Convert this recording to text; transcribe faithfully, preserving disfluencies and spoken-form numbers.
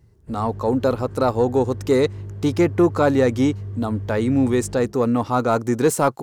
ನಾವ್ ಕೌಂಟರ್ ಹತ್ರ ಹೋಗೋ ಹೊತ್ಗೆ ಟಿಕೆಟ್ಟೂ ಖಾಲಿಯಾಗಿ ನಮ್ ಟೈಮೂ ವೇಸ್ಟ್ ಆಯ್ತು ಅನ್ನೋ ಹಾಗ್ ಆಗ್ದಿದ್ರೆ ಸಾಕು.